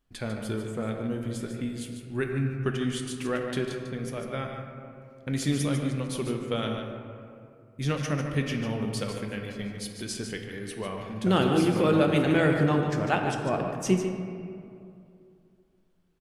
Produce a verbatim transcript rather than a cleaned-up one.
in terms of uh, the movies that he's written, produced, directed, things like that. And he seems like he's not sort of uh, he's not trying to pigeonhole himself in anything specifically as well. No, well, you've got, I mean, American Ultra, that was quite. See,